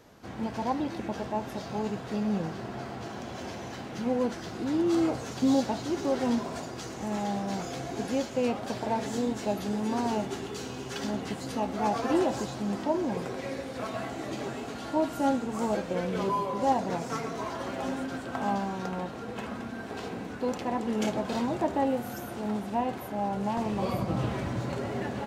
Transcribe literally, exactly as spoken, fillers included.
на кораблике покататься по реке Нил. Вот, и мы пошли тоже, где-то эта прогулка занимает, может быть, часа два-три, я точно не помню, по центру города он едет, туда и обратно. Тот корабль, на котором мы катались, называется Найл Морской.